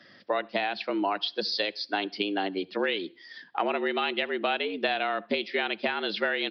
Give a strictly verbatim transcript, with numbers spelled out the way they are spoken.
broadcast from March the sixth, nineteen ninety-three. I want to remind everybody that our Patreon account is very